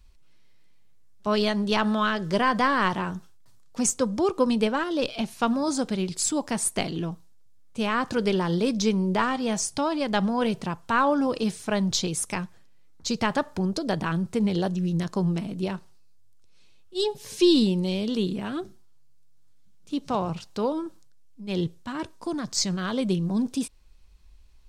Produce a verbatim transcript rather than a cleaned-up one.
Poi andiamo a Gradara. Questo borgo medievale è famoso per il suo castello, teatro della leggendaria storia d'amore tra Paolo e Francesca, citata appunto da Dante nella Divina Commedia. Infine, Lia, ti porto nel Parco Nazionale dei Monti